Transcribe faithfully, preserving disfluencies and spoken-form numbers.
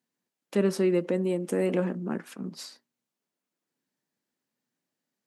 pero soy dependiente de los smartphones.